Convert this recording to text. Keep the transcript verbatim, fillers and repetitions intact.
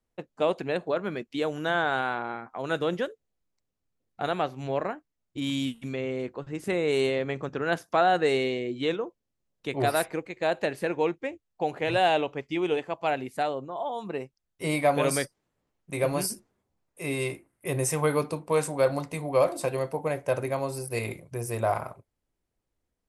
acabo de terminar de jugar, me metí a una, a una dungeon, a una mazmorra, y me, ¿cómo se dice? Me encontré una espada de hielo que cada, Uf. creo que cada tercer golpe congela al objetivo y lo deja paralizado. No, hombre. Y Pero me... digamos, ujú. digamos, eh, en ese juego tú puedes jugar multijugador, o sea, yo me puedo conectar, digamos, desde, desde la,